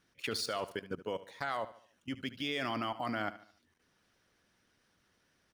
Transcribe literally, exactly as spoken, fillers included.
yourself in the book, how you begin on a, on a